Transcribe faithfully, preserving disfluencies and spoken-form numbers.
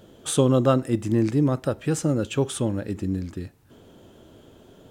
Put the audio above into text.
sonradan edinildiği, hatta piyasanın da çok sonra edinildiği